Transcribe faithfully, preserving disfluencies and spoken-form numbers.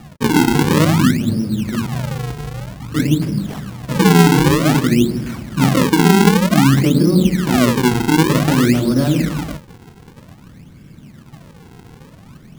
laboral